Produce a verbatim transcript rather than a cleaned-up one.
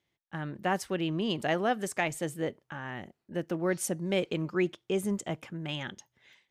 Um, that's what he means. I love this guy says that uh, that the word submit in Greek isn't a command.